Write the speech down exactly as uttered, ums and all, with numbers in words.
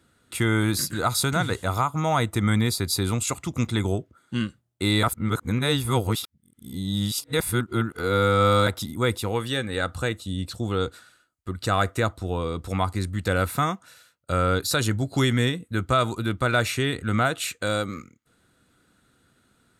que Arsenal a rarement été mené cette saison, surtout contre les gros. Mm. Et il euh, qui, ouais, qui reviennent et après qui trouvent un peu le caractère pour, pour marquer ce but à la fin. Euh, ça, j'ai beaucoup aimé de ne pas, de pas lâcher le match. Euh,